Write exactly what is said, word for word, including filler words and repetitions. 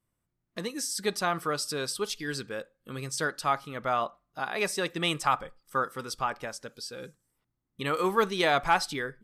I think this is a good time for us to switch gears a bit, and we can start talking about, uh, I guess, like the main topic for, for this podcast episode. You know, over the uh, past year,